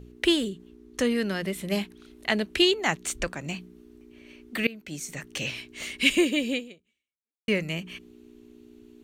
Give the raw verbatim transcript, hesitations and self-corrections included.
P というのはですね、あのピーナッツとかね、グリーンピースだっけよね。